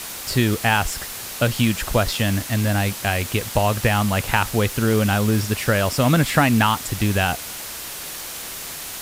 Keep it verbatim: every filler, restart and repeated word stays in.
to ask a huge question, and then I, I get bogged down like halfway through and I lose the trail. So I'm going to try not to do that.